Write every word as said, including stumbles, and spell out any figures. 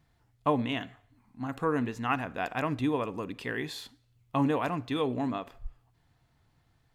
Oh man, my program does not have that. I don't do a lot of loaded carries. Oh no, I don't do a warm-up.